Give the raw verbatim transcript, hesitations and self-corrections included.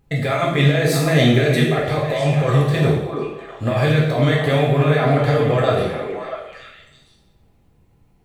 ଗାଁ ପିଲାଏ ସିନା ଇଂରାଜୀ ପାଠ କମ୍ ପଢ଼ୁଥିଲୁ, ନହେଲେ ତମେ କେଉଁ ଗୁଣରେ ଆମଠାରୁ ବଡ଼ରେ?